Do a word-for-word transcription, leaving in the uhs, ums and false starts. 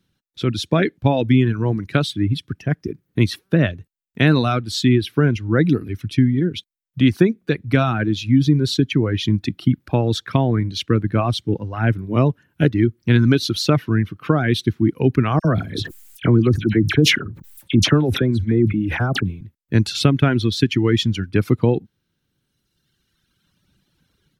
So despite Paul being in Roman custody, he's protected, and he's fed, and allowed to see his friends regularly for two years. Do you think that God is using this situation to keep Paul's calling to spread the gospel alive and well? I do. And in the midst of suffering for Christ, if we open our eyes and we look at the big picture, eternal things may be happening. And sometimes those situations are difficult.